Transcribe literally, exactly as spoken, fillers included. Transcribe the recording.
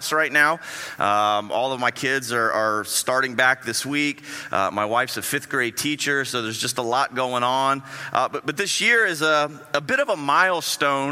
right now. Um, all of my kids are, are starting back this week. Uh, my wife's a fifth grade teacher, so there's just a lot going on. Uh, but, but this year is a, a bit of a milestone